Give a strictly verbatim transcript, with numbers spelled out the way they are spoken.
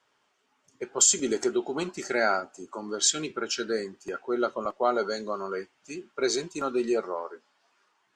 È possibile che documenti creati con versioni precedenti a quella con la quale vengono letti presentino degli errori.